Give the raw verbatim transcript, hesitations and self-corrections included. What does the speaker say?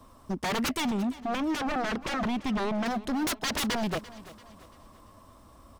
ತರಗತಿಯಲ್ಲಿ ನಿನ್ನನ್ನು ನಡ್ಕೊಂಡ ರೀತಿಗೆ ನಂಗೆ ತುಂಬಾ ಕೋಪ ಬಂದಿದೆ.